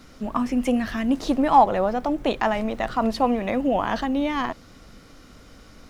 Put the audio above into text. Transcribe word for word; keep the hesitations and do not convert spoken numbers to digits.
เอาจริงๆนะคะนี่คิดไม่ออกเลยว่าจะต้องติอะไรมีแต่คำชมอยู่ในหัวค่ะเนี่ย